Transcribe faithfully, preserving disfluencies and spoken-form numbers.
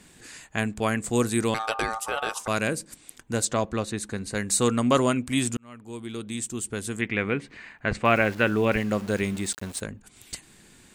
and zero point four zero as far as the stop loss is concerned. So number one, please do not go below these two specific levels as far as the lower end of the range is concerned.